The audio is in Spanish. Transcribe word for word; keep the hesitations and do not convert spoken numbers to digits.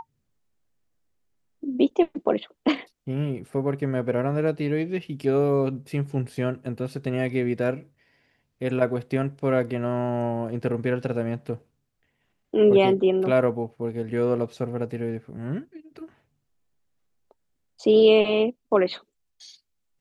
¿Viste? Por eso. Y fue porque me operaron de la tiroides y quedó sin función, entonces tenía que evitar eh, la cuestión para que no interrumpiera el tratamiento. Mm, ya Porque, entiendo. claro, pues porque el yodo lo absorbe la tiroides. Pues, ¿mm? ¿Y tú? Sí, es por eso.